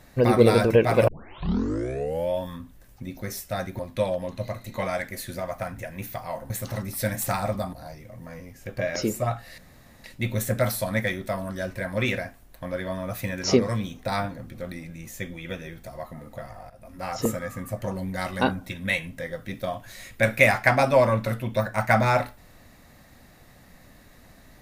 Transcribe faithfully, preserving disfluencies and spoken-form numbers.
Una di quelle che Parla, ti dovrei parlo recuperare. di questa di molto, molto particolare che si usava tanti anni fa, or- questa tradizione sarda ormai, ormai si è Sì, persa, di queste persone che aiutavano gli altri a morire. Quando arrivavano alla fine della sì, loro vita, capito, li, li seguiva e li aiutava comunque ad sì. andarsene senza prolungarle Ah, inutilmente, capito? Perché a Cabador, oltretutto, a Cabar